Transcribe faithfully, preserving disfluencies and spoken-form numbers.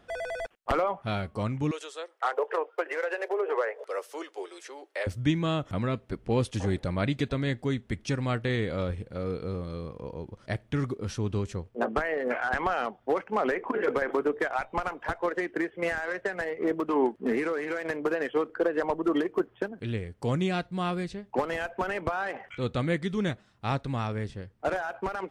Hello, હા કોણ બોલો છો સર? હા ડોક્ટર ઉત્પલ જીવરાજને બોલું છું ભાઈ. પ્રફુલ બોલું છું. એફબી માં હમણાં પોસ્ટ જોઈ તમારી કે તમે કોઈ પિક્ચર માટે એક્ટર શોધો છો. ભાઈ એમાં પોસ્ટમાં લખ્યું છે ભાઈ બધું કે આત્મારામ ઠાકોર છે ત્રીસમી આવે છે ને એ બધું હીરો હિરોઈન બધાની શોધ કરે છે, એમાં બધું લખ્યું જ છે ને. એટલે કોની આત્મા આવે છે? કોની આત્મા નહીં ભાઈ, તો તમે કીધું ને આત્મા આવે છે. અરે આત્મારામ